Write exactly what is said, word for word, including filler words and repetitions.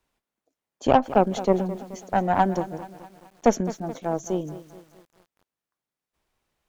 Die Aufgabenstellung ist eine andere, das muss man klar sehen.